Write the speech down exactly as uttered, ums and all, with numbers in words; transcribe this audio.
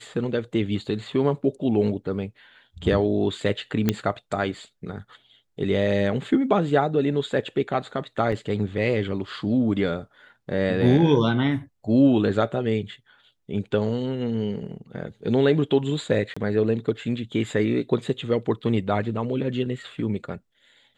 você não deve ter visto. Esse filme é um pouco longo também, que é o Sete Crimes Capitais, né? Ele é um filme baseado ali nos Sete Pecados Capitais, que é inveja, luxúria, é, Gula, né? gula, exatamente. Então, é, eu não lembro todos os sete, mas eu lembro que eu te indiquei isso aí. Quando você tiver oportunidade, dá uma olhadinha nesse filme, cara.